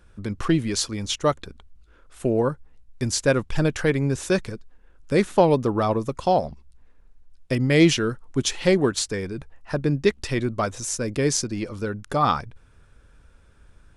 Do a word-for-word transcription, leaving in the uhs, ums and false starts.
had been previously instructed, for, instead of penetrating the thicket, they followed the route of the calm, a measure which Hayward stated had been dictated by the sagacity of their guide.